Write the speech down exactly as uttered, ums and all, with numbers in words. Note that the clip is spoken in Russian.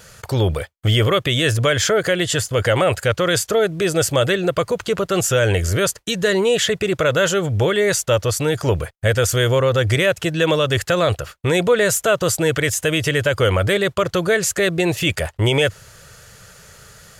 в клубы. В Европе есть большое количество команд, которые строят бизнес-модель на покупке потенциальных звезд и дальнейшей перепродаже в более статусные клубы. Это своего рода грядки для молодых талантов. Наиболее статусные представители такой модели – португальская Бенфика, немецкая